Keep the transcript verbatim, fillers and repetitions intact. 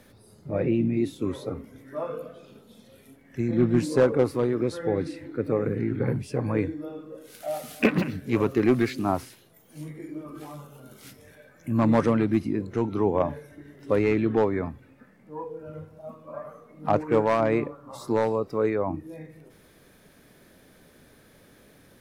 Во имя Иисуса. Ты любишь церковь свою, Господь, которая являемся мы. Ибо Ты любишь нас. И мы можем любить друг друга Твоей любовью. Открывай Слово Твое.